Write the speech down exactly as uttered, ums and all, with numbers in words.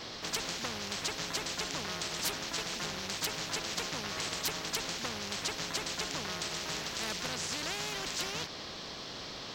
É brasileiro.